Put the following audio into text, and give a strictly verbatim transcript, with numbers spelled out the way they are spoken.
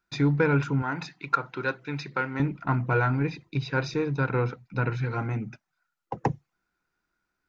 Nociu per als humans i capturat principalment amb palangres i xarxes d'arrossegament.